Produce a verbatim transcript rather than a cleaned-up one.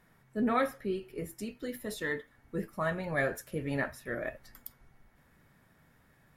The North Peak is deeply fissured with climbing routes caving up through it.